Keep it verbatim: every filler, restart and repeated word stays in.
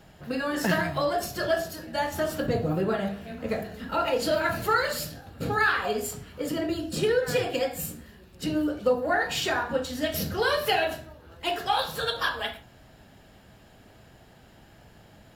We're going to start. Oh, let's do, let's do, that's that's the big one. We want to. Okay. Okay. So our first prize is going to be two tickets to the workshop, which is exclusive and closed to the public.